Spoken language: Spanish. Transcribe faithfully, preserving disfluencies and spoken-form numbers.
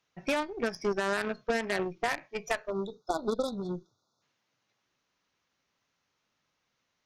los ciudadanos pueden realizar dicha conducta libremente.